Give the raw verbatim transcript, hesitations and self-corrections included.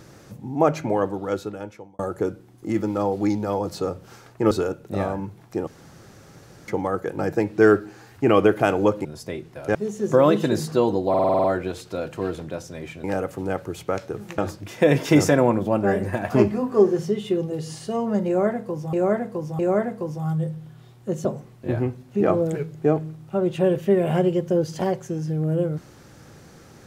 Much more of a residential market, even though we know it's a, you know, it's a, yeah. um, you know, market, and I think they're, you know, they're kind of looking in the state though. Yeah. This is Burlington is still the largest uh, tourism destination. At it from that perspective, yeah. in case yeah. anyone was wondering I, that. I googled this issue, and there's so many articles on the articles on the articles on it. It's all yeah. Mm-hmm. people yep. are yep. probably trying to figure out how to get those taxes or whatever.